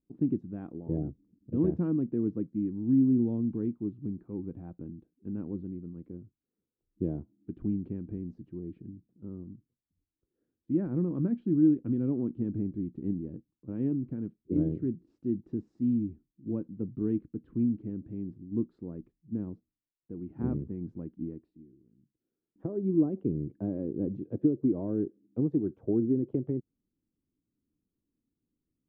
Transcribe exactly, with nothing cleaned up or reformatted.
don't think it's that long. Yeah. The okay. only time like there was like the really long break was when COVID happened, and that wasn't even like a yeah between campaign situation. Um, yeah, I don't know. I'm actually really. I mean, I don't want campaign three to end yet, but I am kind of right. interested to see what the break between campaigns looks like now that we have mm. things like E X U. How are you liking? Uh, I feel like we are. I don't want to say we're towards the end of campaign.